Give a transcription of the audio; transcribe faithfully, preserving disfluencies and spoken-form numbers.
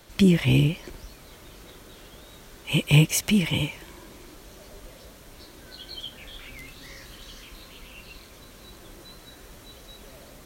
Inspirez et expirez.